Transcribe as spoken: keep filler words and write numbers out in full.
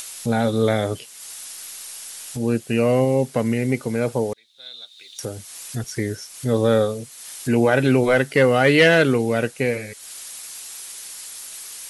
La, la, güey, yo, para mí, mi comida favorita es la pizza. Así es. O sea, lugar, lugar que vaya, lugar que,